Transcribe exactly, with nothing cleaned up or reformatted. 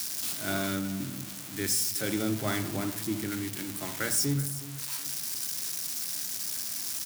um, this thirty-one point one three kilonewton compressive.